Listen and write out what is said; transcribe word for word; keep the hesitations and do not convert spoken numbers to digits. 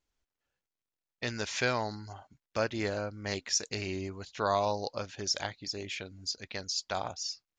In the film, Budhia makes a withdrawal of his accusations against Das.